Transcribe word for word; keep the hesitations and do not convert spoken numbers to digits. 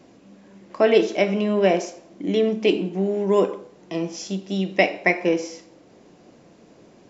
College Avenue West Lim Teck Boo Road and City Backpackers